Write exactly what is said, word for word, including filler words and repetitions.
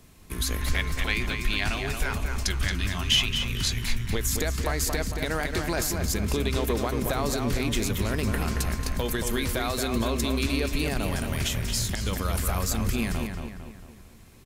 and play the piano without depending on sheet music. With step-by-step interactive lessons including over one thousand pages of learning content, over three thousand multimedia piano animations, and over a thousand piano